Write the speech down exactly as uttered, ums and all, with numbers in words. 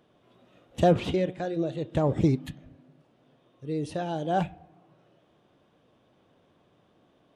تفسير كلمة التوحيد، رسالة